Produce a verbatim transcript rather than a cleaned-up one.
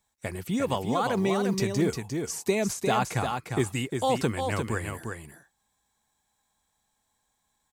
And if you have a lot of mailing to do, Stamps dot com is the ultimate no-brainer.